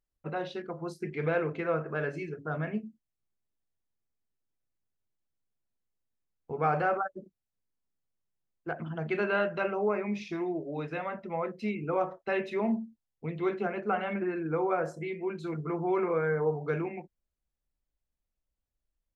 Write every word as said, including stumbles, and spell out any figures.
فتح الشركه في وسط الجبال وكده، وهتبقى لذيذه، فاهماني؟ وبعدها بقى، لا ما احنا كده، ده ده اللي هو يوم الشروق، وزي ما انت ما قلتي اللي هو في تالت يوم، وانت قلتي هنطلع نعمل اللي هو ثري بولز والبلو هول و- وابو جالوم.